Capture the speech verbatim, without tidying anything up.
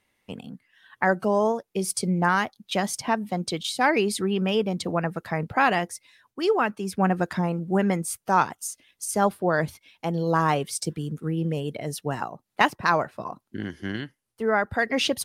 Our goal is to not just have vintage saris remade into one-of-a-kind products. We want these one-of-a-kind women's thoughts, self-worth, and lives to be remade as well. That's powerful. Mm-hmm. Through our partnerships